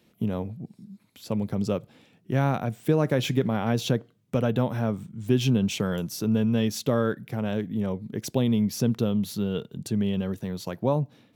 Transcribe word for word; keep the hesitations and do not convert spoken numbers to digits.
you know, someone comes up, yeah, I feel like I should get my eyes checked, but I don't have vision insurance. And then they start kind of, you know, explaining symptoms uh, to me and everything. It was like, well,